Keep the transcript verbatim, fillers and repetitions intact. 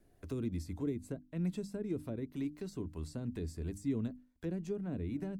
Di sicurezza è necessario fare clic sul pulsante Selezione per aggiornare i dati